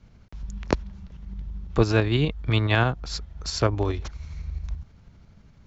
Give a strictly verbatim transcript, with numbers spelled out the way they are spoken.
позови меня с собой